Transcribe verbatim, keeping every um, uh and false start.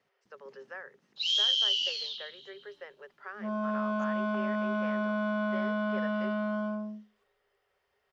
Desserts. Start by saving thirty-three percent with Prime on all body care and candles. Then get a